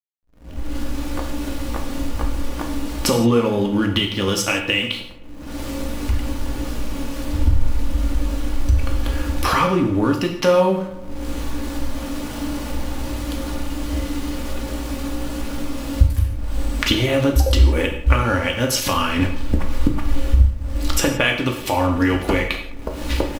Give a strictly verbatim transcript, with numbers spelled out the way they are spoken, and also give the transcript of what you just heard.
It's a little ridiculous, I think. Probably worth it though. Yeah, let's do it. Alright, that's fine. Let's head back to the farm real quick.